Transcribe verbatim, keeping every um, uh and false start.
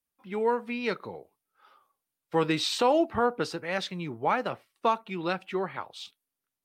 your vehicle for the sole purpose of asking you why the fuck you left your house.